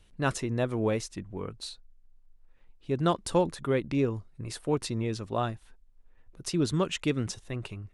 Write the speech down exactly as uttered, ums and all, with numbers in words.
Natty never wasted words. He had not talked a great deal in his fourteen years of life, but he was much given to thinking.